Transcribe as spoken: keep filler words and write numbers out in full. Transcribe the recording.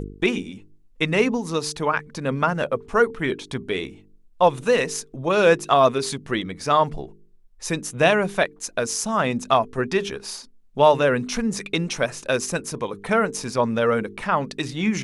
Be enables us to act in a manner appropriate to be. Of this, words are the supreme example, since their effects as signs are prodigious, while their intrinsic interest as sensible occurrences on their own account is usually